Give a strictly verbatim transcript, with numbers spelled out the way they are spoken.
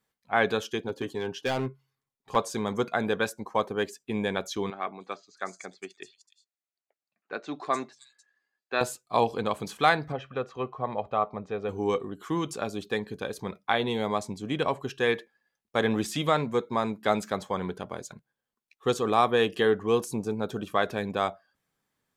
All das steht natürlich in den Sternen. Trotzdem, man wird einen der besten Quarterbacks in der Nation haben und das ist ganz, ganz wichtig. Dazu kommt, dass auch in der Offensive Line ein paar Spieler zurückkommen. Auch da hat man sehr, sehr hohe Recruits. Also ich denke, da ist man einigermaßen solide aufgestellt. Bei den Receivern wird man ganz, ganz vorne mit dabei sein. Chris Olave, Garrett Wilson sind natürlich weiterhin da.